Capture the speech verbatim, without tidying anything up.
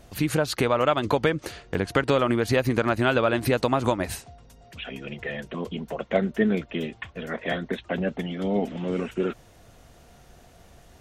Cifras que valoraba en COPE el experto de la Universidad Internacional de Valencia, Tomás Gómez. Pues ha habido un incremento importante en el que, desgraciadamente, España ha tenido uno de los peores